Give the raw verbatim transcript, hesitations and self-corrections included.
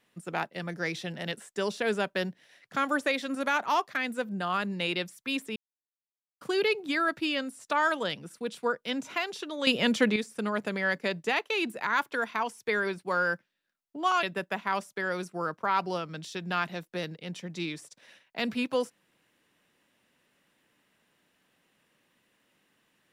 about immigration, and it still shows up in conversations about all kinds of non-native species, including European starlings, which were intentionally introduced to North America decades after house sparrows were lauded that the house sparrows were a problem and should not have been introduced. And people